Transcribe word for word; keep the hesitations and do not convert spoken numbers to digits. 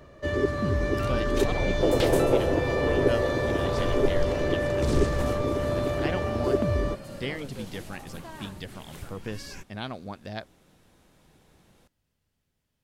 But a lot of people, you know, growing up, you know, they say that Daring is different. Like, I don't want Daring to be different is like being different on purpose, and I don't want that.